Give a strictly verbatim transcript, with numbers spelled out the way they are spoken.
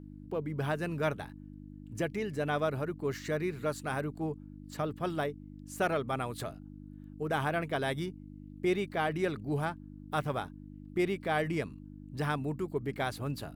उपविभाजन गर्दा जटिल जनावरहरूको शरीर रचनाहरूको छलफललाई सरल बनाउँछ, उदाहरणका लागि पेरिकार्डियल गुहा अथवा पेरिकार्डियम जहाँ मुटुको विकास हुन्छ।